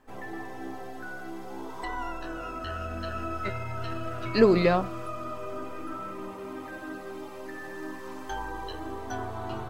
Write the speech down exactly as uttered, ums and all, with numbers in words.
Luglio.